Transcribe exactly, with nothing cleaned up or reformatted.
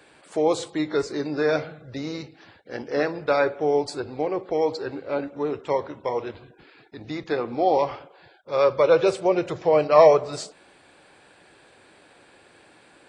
four speakers in there, D and M dipoles and monopoles, and, and we'll talk about it in detail more. Uh, but I just wanted to point out this